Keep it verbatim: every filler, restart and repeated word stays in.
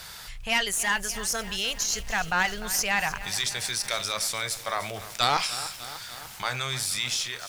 realizadas nos ambientes de trabalho no Ceará. Existem fiscalizações para multar, mas não existe